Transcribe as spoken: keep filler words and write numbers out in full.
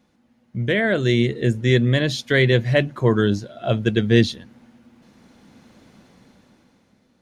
Bareilly is the administrative headquarters of the division.